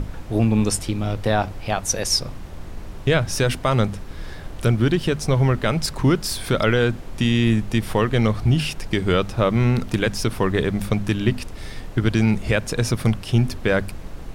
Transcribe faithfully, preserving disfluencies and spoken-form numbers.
rund um das Thema der Herzesser. Ja, sehr spannend. Dann würde ich jetzt noch einmal ganz kurz für alle, die die Folge noch nicht gehört haben, die letzte Folge eben von Delikt über den Herzesser von Kindberg